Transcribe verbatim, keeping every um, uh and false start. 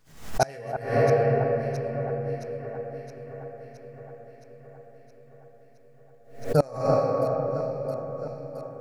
ايوه آه.